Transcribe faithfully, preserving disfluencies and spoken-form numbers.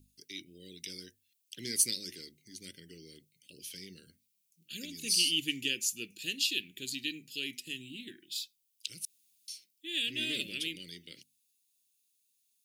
the eight war together. I mean, it's not like a he's not going to go to the Hall of Fame or. I don't think he even gets the pension because he didn't play ten years. That's yeah, I mean, no, he made a bunch I mean, of money, but